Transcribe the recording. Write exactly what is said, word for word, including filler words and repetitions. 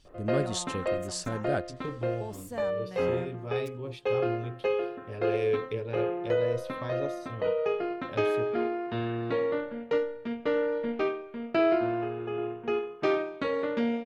The magistrate will decide that. Muito bom, awesome, mano. Você man. vai gostar muito. Ela é, ela, ela é, faz assim, ó. Ela se